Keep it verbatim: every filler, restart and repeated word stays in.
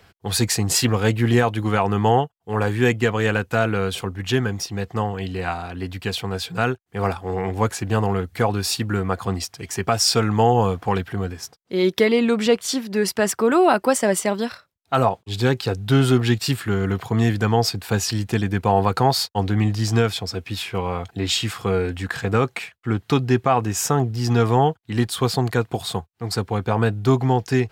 On sait que c'est une cible régulière du gouvernement. On l'a vu avec Gabriel Attal sur le budget, même si maintenant il est à l'éducation nationale. Mais voilà, on voit que c'est bien dans le cœur de cible macroniste et que c'est pas seulement pour les plus modestes. Et quel est l'objectif de Space Colo ? À quoi ça va servir ? Alors, je dirais qu'il y a deux objectifs. Le, le premier, évidemment, c'est de faciliter les départs en vacances. En deux mille dix-neuf, si on s'appuie sur euh, les chiffres euh, du Crédoc, le taux de départ des cinq dix-neuf ans, il est de soixante-quatre pour cent. Donc ça pourrait permettre d'augmenter